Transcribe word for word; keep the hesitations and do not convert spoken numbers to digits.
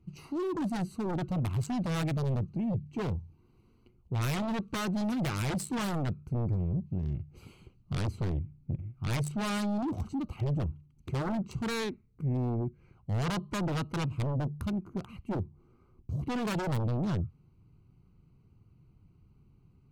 추운 곳에서 오히려 더 맛을 더하게 되는 것들이 있죠. 와인으로 따지면 아이스 와인 같은 경우, 네. 아이스 와인. 네. 아이스 와인이 훨씬 더 달죠. 겨울철에 그, 얼었다 녹았다를 반복한 그 아주 포도를 가지고 만들면